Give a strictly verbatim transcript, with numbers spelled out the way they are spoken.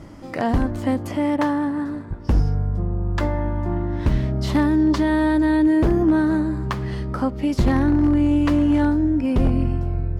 카페 테라스 잔잔한 음악 커피잔 위 연기